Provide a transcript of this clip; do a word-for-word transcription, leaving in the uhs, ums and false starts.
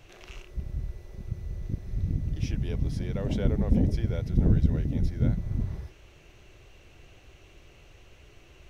You should be able to see it. I wish I don't know if you can see that. There's no reason why you can't see that.